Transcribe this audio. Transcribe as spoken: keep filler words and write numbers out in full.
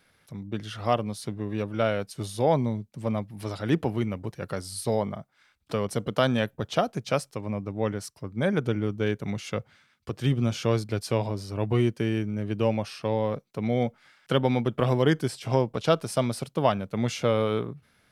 там більш гарно собі уявляє цю зону, вона взагалі повинна бути якась зона. То це питання, як почати, часто воно доволі складне для людей, тому що потрібно щось для цього зробити, невідомо що. Тому треба, мабуть, проговорити, з чого почати саме сортування, тому що